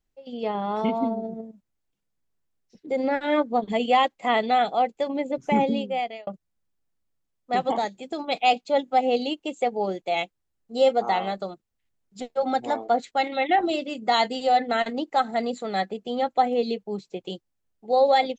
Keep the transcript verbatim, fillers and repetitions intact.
यार, इतना वाहियात था ना, और तुम मुझे पहली कह रहे हो। मैं बताती हूँ तुम्हें एक्चुअल पहेली किसे बोलते हैं। ये बताना हाँ तुम। जो मतलब हाँ बचपन में ना मेरी दादी और नानी कहानी सुनाती थी या पहेली पूछती थी, वो वाली